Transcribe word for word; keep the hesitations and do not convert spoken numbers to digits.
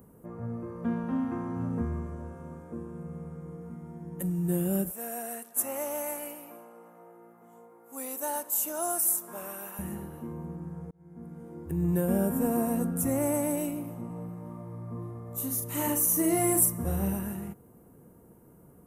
Another day without your smile, another day just passes by.